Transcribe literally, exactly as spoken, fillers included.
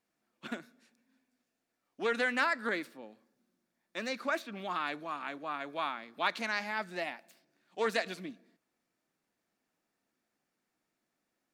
where they're not grateful. And they question why, why, why, why? Why can't I have that? Or is that just me?